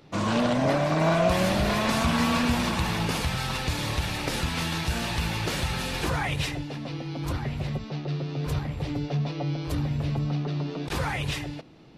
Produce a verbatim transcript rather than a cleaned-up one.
Break.